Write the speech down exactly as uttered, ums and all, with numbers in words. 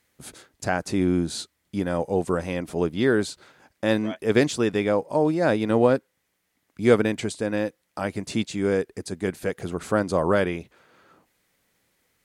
tattoos, you know, over a handful of years. And right. eventually they go, oh, yeah, you know what? You have an interest in it. I can teach you it. It's a good fit because we're friends already.